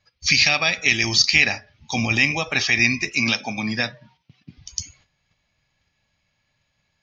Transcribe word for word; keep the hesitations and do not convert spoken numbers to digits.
fijaba el euskera como lengua preferente en la comunidad.